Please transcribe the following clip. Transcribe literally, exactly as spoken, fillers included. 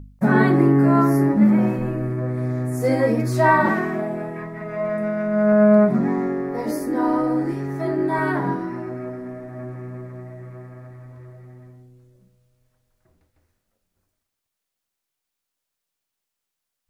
Finally calls her name, still you try. There's no leaving now.